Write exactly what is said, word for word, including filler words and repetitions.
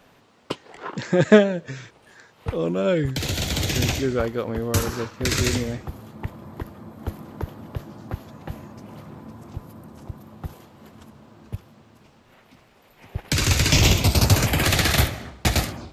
Oh no! The blue guy got me where I was I killed you anyway.